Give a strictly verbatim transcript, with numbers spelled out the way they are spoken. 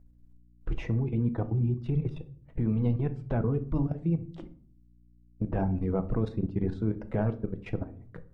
Почему я никому не интересен, и у меня нет второй половинки? Данный вопрос интересует каждого человека.